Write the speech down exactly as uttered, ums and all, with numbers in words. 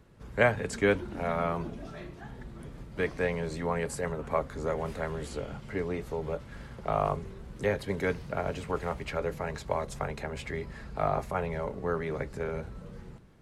Yeah, it's good. Um, big thing is you want to get Stammer the puck because that one-timer's uh, pretty lethal, but um, yeah, it's been good. Uh, just working off each other, finding spots, finding chemistry, uh, finding out where we like to